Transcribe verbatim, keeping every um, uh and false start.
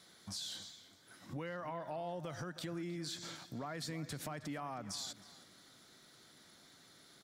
Where are all the Hercules rising to fight the odds?